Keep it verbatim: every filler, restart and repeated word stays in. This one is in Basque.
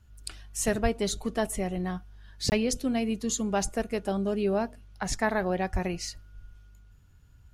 Zerbait ezkutatzearena, saihestu nahi dituzun bazterketa ondorioak azkarrago erakarriz.